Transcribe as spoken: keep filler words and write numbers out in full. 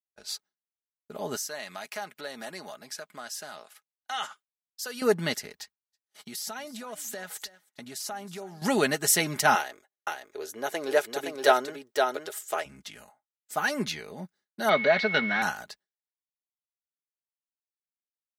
But all the same, I can't blame anyone except myself. Ah, so you admit it. You signed your theft, and you signed your ruin at the same time. There was nothing left, nothing to, be left to be done but to find you. Find you? No, better than that.